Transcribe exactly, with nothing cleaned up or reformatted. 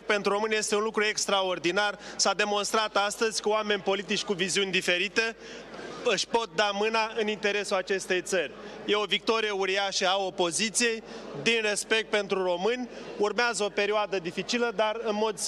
Pentru români este un lucru extraordinar. S-a demonstrat astăzi că oameni politici cu viziuni diferite își pot da mâna în interesul acestei țări. E o victorie uriașă a opoziției, din respect pentru români. Urmează o perioadă dificilă, dar în mod